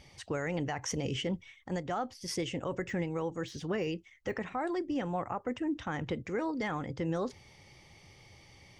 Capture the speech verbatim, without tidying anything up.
squaring and vaccination, and the Dobbs decision overturning Roe versus Wade, there could hardly be a more opportune time to drill down into Mills'